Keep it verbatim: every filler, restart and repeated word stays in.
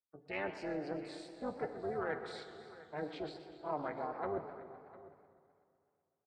dances and stupid lyrics, and just, oh my god, I would,